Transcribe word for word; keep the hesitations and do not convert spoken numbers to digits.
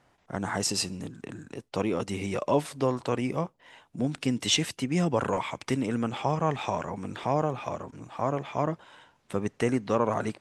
انا حاسس ان ال- ال- الطريقة دي هي افضل طريقة ممكن تشفت بيها بالراحة، بتنقل من حارة لحارة ومن حارة لحارة ومن حارة لحارة، فبالتالي الضرر عليك